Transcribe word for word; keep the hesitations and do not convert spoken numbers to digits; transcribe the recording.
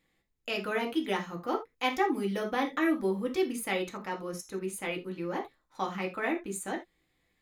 এগৰাকী গ্ৰাহকক এটা মূল্যৱান আৰু বহুতে বিচাৰি থকা বস্তু বিচাৰি উলিওৱাত সহায় কৰাৰ পিছত